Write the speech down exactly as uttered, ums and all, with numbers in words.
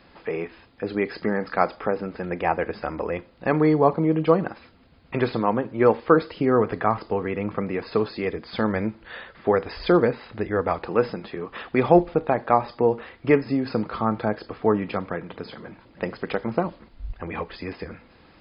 faith as we experience God's presence in the gathered assembly, and we welcome you to join us. In just a moment, you'll first hear with a gospel reading from the associated sermon for the service that you're about to listen to. We hope that that gospel gives you some context before you jump right into the sermon. Thanks for checking us out, and we hope to see you soon.